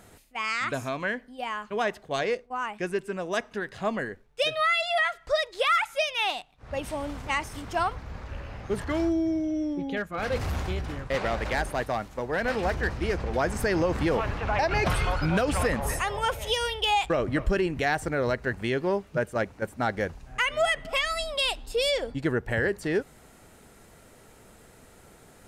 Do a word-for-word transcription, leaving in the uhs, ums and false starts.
fast. The Hummer? Yeah. You know why it's quiet? Why? Because it's an electric Hummer. Then why do you have to put gas in it? Wait for him fast you jump. Let's go. Be careful, I think it's kid here. Hey, bro, the gas light's on, but we're in an electric vehicle. Why does it say low fuel? That makes no sense. I'm refueling it. Bro, you're putting gas in an electric vehicle? That's like, that's not good. I'm repairing it too. You can repair it too?